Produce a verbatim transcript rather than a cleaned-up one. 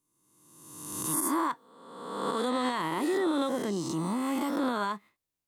子供があらゆる物事に疑問を抱くのは